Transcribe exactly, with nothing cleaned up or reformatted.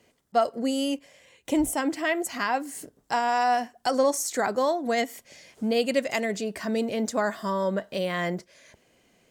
But we can sometimes have uh, a little struggle with negative energy coming into our home and